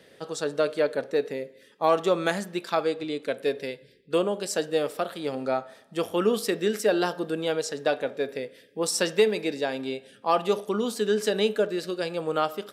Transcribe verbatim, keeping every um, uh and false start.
को सजदा किया करते थे और जो महज दिखावे के लिए करते थे, दोनों के सजदे में फ़र्क ये होगा, जो खुलूस से दिल से अल्लाह को दुनिया में सजदा करते थे वो सजदे में गिर जाएंगे, और जो खुलूस से दिल से नहीं करते इसको कहेंगे मुनाफिक।